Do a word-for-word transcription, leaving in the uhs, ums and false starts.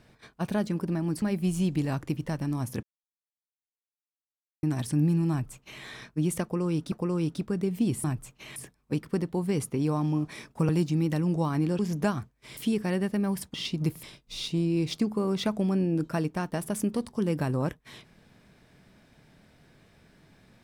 atragem cât mai mulți, mai vizibilă activitatea noastră. Sunt minunați. Este acolo o echipă, acolo o echipă de vis, o echipă de poveste. Eu am colegii mei de-a lungul anilor, da, fiecare dată mi-au spus și, de, și știu că și acum în calitatea asta sunt tot colega lor.